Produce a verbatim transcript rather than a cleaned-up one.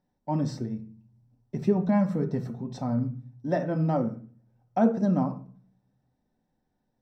Honestly, if you're going through a difficult time, let them know. Open them up